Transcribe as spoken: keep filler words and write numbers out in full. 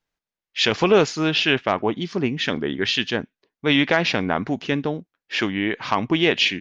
舍夫勒斯是法国伊夫林省的一个市镇，位于该省南部偏东，属于杭布叶区。